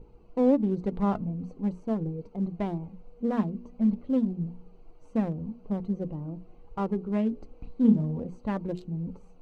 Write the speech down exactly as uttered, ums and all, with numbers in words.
All these departments were solid and bare, light and clean. So, thought Isabel, are the great penal establishments.